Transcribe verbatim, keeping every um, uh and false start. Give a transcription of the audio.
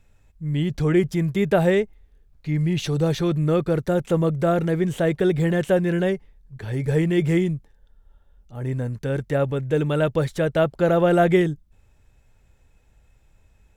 मी थोडी चिंतित आहे की मी शोधाशोध न करता चमकदार नवीन सायकल घेण्याचा निर्णय घाईघाईने घेईन आणि नंतर त्याबद्दल मला पश्चात्ताप करावा लागेल.